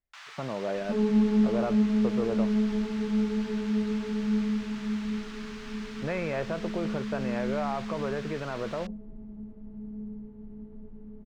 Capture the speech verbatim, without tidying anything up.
Fun होगा यार अगर आप सोचोगे तो। नहीं ऐसा तो कोई खर्चा नहीं आएगा। आपका बजट कितना बताओ?